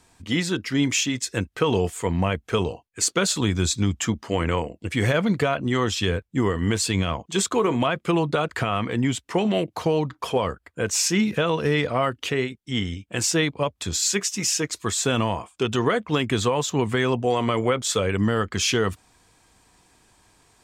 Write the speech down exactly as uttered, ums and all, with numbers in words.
Giza Dream Sheets and Pillow from MyPillow, especially this new two point oh. If you haven't gotten yours yet, you are missing out. Just go to my pillow dot com and use promo code Clark, that's C L A R K E, and save up to sixty-six percent off. The direct link is also available on my website, America's Sheriff.